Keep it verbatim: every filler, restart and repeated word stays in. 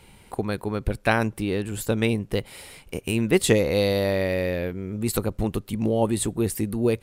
come, come per tanti eh, giustamente, e, e invece eh, visto che appunto ti muovi su questi due